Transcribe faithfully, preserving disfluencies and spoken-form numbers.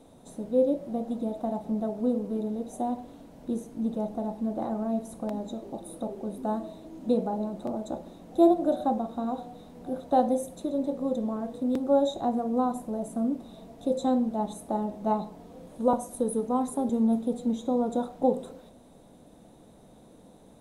verib və digər tərəfində will verilibsə, biz digər tərəfində də arrives qoyacaq. otuz doqquzda B variantı olacaq. Gəlin qırxa baxaq. qırxda the student a good mark in English as a last lesson. Keçən dərslərdə last sözü varsa cümlə keçmişdə olacaq good.